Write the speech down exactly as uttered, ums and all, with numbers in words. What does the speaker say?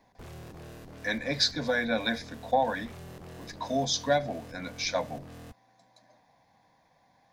An excavator left the quarry with coarse gravel in its shovel.